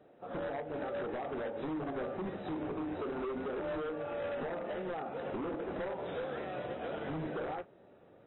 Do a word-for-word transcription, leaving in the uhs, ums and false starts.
Vorne hat gewartet auf siebenhundertfünfzig Meter Höhe. England, Luft Fox, die drei